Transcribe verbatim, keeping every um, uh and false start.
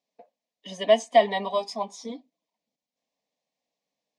Je sais pas si tu as le même ressenti?